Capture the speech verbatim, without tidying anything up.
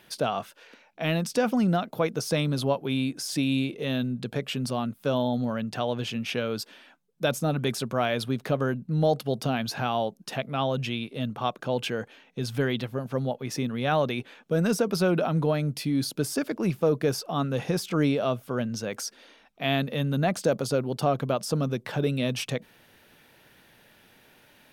stuff. And it's definitely not quite the same as what we see in depictions on film or in television shows. That's not a big surprise. We've covered multiple times how technology in pop culture is very different from what we see in reality. But in this episode, I'm going to specifically focus on the history of forensics. And in the next episode, we'll talk about some of the cutting-edge tech.